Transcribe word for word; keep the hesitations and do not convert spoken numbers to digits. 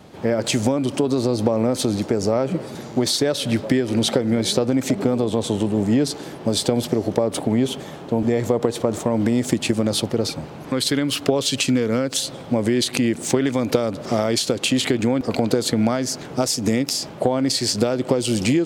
É, ativando todas as balanças de pesagem. O excesso de peso nos caminhões está danificando as nossas rodovias, nós estamos preocupados com isso, então o D R vai participar de forma bem efetiva nessa operação. Nós teremos postos itinerantes, uma vez que foi levantado a estatística de onde acontecem mais acidentes, qual a necessidade, quais os dias